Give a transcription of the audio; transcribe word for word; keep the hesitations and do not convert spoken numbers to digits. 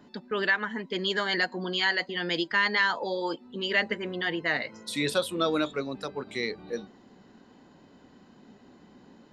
estos programas han tenido en la comunidad latinoamericana o inmigrantes de minoridades? Sí, esa es una buena pregunta porque el